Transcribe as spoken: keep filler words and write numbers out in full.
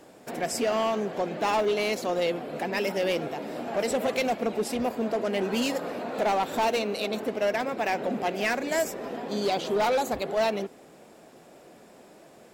administración, contables o de canales de venta. Por eso fue que nos propusimos junto con el B I D trabajar en, en este programa para acompañarlas y ayudarlas a que puedan